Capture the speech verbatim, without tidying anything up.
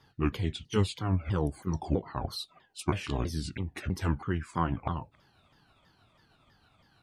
located just downhill from the courthouse, specializes in contemporary fine art.